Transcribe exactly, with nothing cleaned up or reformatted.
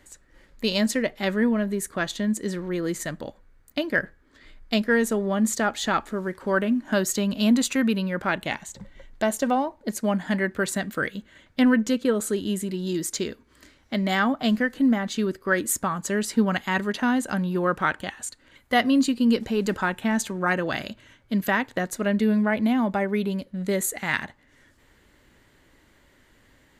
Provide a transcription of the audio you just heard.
The answer to every one of these questions is really simple. Anchor. Anchor is a one-stop shop for recording, hosting, and distributing your podcast. Best of all, it's one hundred percent free and ridiculously easy to use too. And now Anchor can match you with great sponsors who want to advertise on your podcast. That means you can get paid to podcast right away. In fact, that's what I'm doing right now by reading this ad.